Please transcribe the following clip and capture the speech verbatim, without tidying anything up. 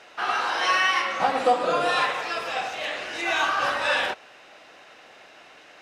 はい、ストップ。